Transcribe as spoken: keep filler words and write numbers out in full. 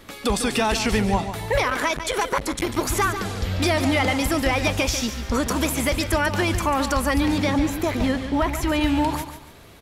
Dans ce cas, achevez-moi. Mais arrête, tu vas pas te tuer pour ça. Bienvenue à la maison de Ayakashi. Retrouvez ses habitants un peu étranges dans un univers mystérieux où action et humour